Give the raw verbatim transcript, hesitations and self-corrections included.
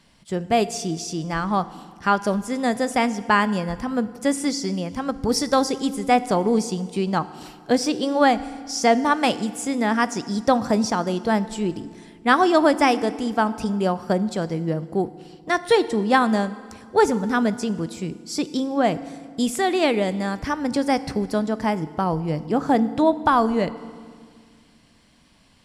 准备起行，然后好，总之呢，这三十八年呢，他们这四十年，他们不是都是一直在走路行军哦，而是因为神他每一次呢，他只移动很小的一段距离，然后又会在一个地方停留很久的缘故。那最主要呢，为什么他们进不去？是因为以色列人呢，他们就在途中就开始抱怨，有很多抱怨。